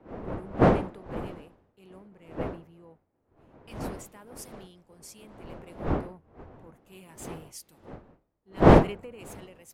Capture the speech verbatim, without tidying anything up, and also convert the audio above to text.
Por un momento breve, el hombre revivió. En su estado semi-inconsciente le preguntó, ¿por qué hace esto? La Madre Teresa le respondió.